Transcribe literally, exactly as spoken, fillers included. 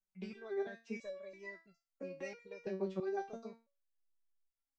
Deal वगैरह अच्छी चल रही है, देख लेते कुछ हो जाता तो।